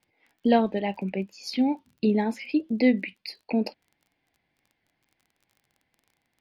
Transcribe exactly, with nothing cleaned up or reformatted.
Lors de la compétition, il inscrit deux buts, contre